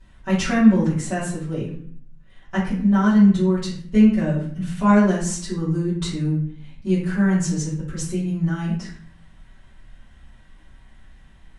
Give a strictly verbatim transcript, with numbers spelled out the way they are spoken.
I trembled excessively. I could not endure to think of, and far less to allude to, the occurrences of the preceding night.